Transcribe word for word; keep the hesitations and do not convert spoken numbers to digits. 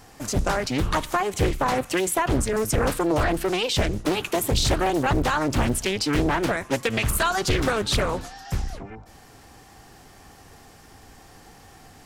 Authority at five three five, three seven zero zero for more information. Make this a sugar and rum Valentine's Day to remember with the Mixology Roadshow.